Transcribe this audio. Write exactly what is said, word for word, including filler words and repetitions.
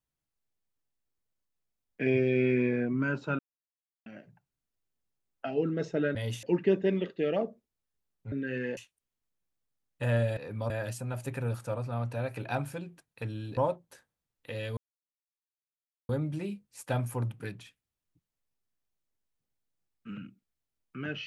إيه مثلا اقول مثلا، ماشي. قول كده تاني الاختيارات. إن- آه ما- استنى افتكر الاختيارات اللي انا قلتها لك: الانفيلد، الرات، آه ويمبلي، ستامفورد بريدج. مم، ماشي.